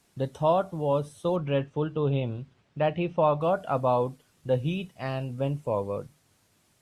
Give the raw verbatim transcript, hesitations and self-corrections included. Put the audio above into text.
The thought was so dreadful to him that he forgot about the heat and went forward.